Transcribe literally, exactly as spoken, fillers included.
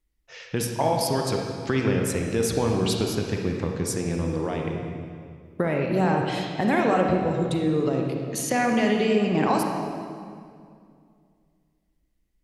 There's all sorts of freelancing. This one, we're specifically focusing in on the writing. Right, yeah. And there are a lot of people who do like sound editing and also